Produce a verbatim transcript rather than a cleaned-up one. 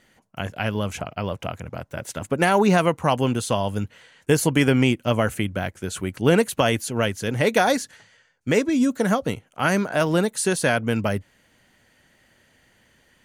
I, I love I love talking about that stuff. But now we have a problem to solve, and this will be the meat of our feedback this week. Linux Bytes writes in, hey guys, maybe you can help me. I'm a Linux sysadmin by